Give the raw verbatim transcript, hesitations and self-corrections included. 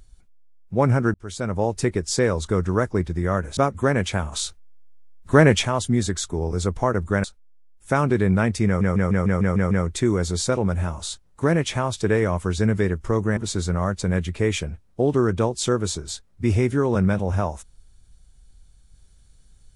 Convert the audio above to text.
one hundred percent of all ticket sales go directly to the artist. About Greenwich House. Greenwich House Music School is a part of Greenwich. Founded in nineteen oh two as a settlement house, Greenwich House today offers innovative programs in arts and education, older adult services, behavioral and mental health,